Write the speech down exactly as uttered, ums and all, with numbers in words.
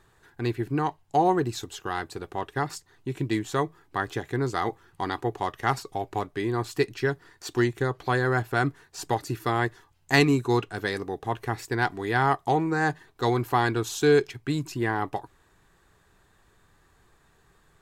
And if you've not already subscribed to the podcast, you can do so by checking us out on Apple Podcasts or Podbean or Stitcher, Spreaker, Player F M, Spotify, any good available podcasting app. We are on there. Go and find us. Search B T R Box.